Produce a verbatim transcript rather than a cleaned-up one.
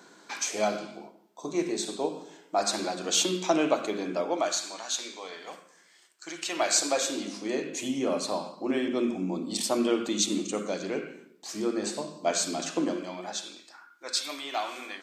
죄악이고 거기에 대해서도 마찬가지로 심판을 받게 된다고 말씀을 하신 거예요. 그렇게 말씀하신 이후에 뒤이어서 오늘 읽은 본문 이십삼 절부터 이십육 절까지를 부연해서 말씀하시고 명령을 하십니다. 그러니까 지금 이 나오는 내용